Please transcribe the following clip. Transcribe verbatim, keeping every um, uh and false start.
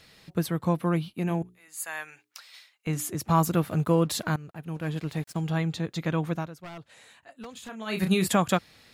His recovery, you know, is um, is is positive and good, and I've no doubt it'll take some time to, to get over that as well. Uh, Lunchtime Live at Newstalk.